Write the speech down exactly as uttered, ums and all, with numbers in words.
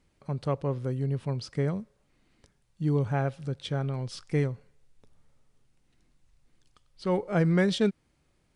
on top of the uniform scale, you will have the channel scale. So I mentioned